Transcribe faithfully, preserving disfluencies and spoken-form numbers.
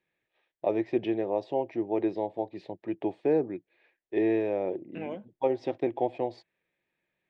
Avec cette génération, tu vois des enfants qui sont plutôt faibles et heu, ils Ouais. n'ont pas une certaine confiance.